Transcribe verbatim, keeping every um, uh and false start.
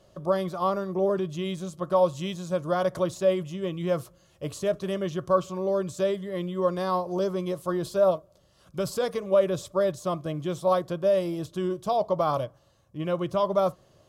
brings honor and glory to Jesus because Jesus has radically saved you and you have accepted Him as your personal Lord and Savior and you are now living it for yourself. The second way to spread something just like today is to talk about it. You know, we talk about